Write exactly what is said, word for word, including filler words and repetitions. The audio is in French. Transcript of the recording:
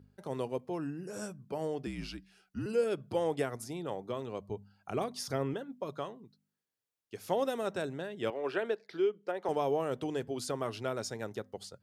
qu'on n'aura pas le bon D G, le bon gardien, là, on ne gagnera pas. Alors qu'ils ne se rendent même pas compte que fondamentalement, ils n'auront jamais de club tant qu'on va avoir un taux d'imposition marginale à cinquante-quatre pour cent.